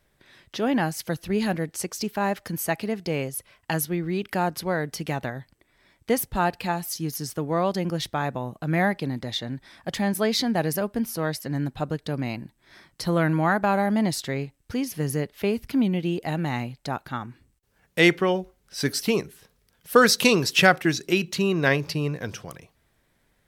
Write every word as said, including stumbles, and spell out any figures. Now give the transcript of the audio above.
Join us for three hundred sixty-five consecutive days as we read God's Word together. This podcast uses the World English Bible, American Edition, a translation that is open source and in the public domain. To learn more about our ministry, please visit faith community m a dot com. April sixteenth. First Kings chapters eighteen, nineteen, and twenty.